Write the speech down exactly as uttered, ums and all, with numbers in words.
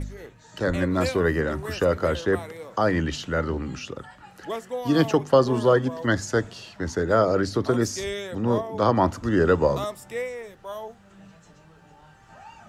kendilerinden sonra gelen kuşağa karşı hep aynı ilişkilerde bulunmuşlar. Yine çok fazla uzağa gitmezsek mesela Aristoteles bunu daha mantıklı bir yere bağlı.